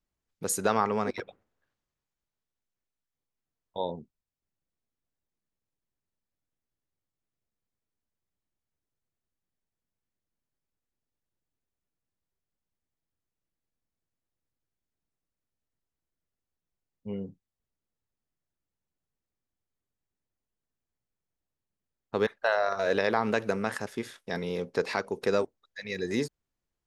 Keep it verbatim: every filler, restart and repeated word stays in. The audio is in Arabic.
بس ده معلومة انا جايبها. اه. مم. طب انت العيلة عندك دمها خفيف يعني بتضحكوا كده والدنيا لذيذ؟